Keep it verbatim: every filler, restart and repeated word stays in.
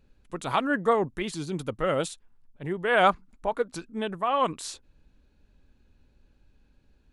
puts a hundred gold pieces into the purse, and Hubert pockets it in advance.